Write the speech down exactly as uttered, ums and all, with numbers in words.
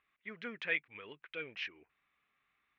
You do take milk, don't you?